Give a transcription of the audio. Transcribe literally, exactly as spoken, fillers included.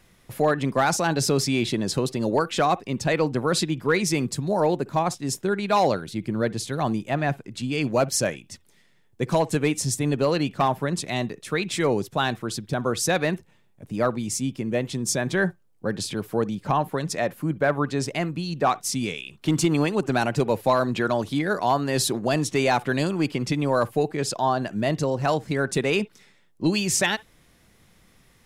Forage and Grassland Association is hosting a workshop entitled Diversity Grazing tomorrow. The cost is thirty dollars. You can register on the M F G A website. The Cultivate Sustainability Conference and Trade Show is planned for September seventh at the R B C Convention Centre. Register for the conference at food beverages m b dot c a. Continuing with the Manitoba Farm Journal here on this Wednesday afternoon, we continue our focus on mental health here today. Louise Sant